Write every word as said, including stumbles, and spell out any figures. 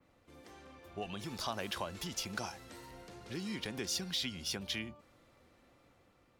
我们用它来传递情感，人与人的相识与相知。